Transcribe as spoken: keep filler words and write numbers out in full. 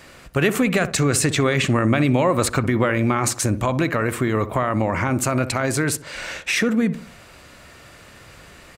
But if we get to a situation where many more of us could be wearing masks in public, or if we require more hand sanitizers, should we